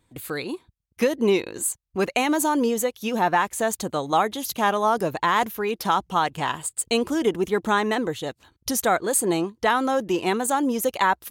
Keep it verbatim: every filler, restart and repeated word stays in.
Free? Good news! With Amazon Music, you have access to the largest catalog of ad-free top podcasts included with your Prime membership. To start listening, download the Amazon Music app